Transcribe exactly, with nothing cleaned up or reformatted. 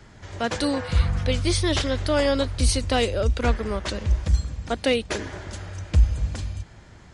Пату притиснеш на тоа и onda ти се тај програматор. Па тој икон.